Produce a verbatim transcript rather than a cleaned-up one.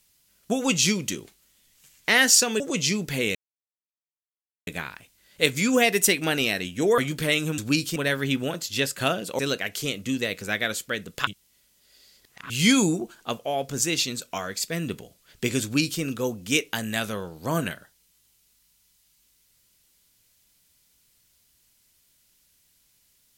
What would you do? Ask somebody, what would you pay a guy? If you had to take money out of your, are you paying him weekend, whatever he wants, just cause? Or say, look, I can't do that because I got to spread the pie. You, of all positions, are expendable because we can go get another runner.